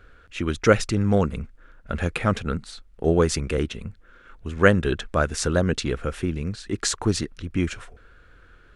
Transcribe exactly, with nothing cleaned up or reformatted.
She was dressed in mourning, and her countenance, always engaging, was rendered by the solemnity of her feelings exquisitely beautiful.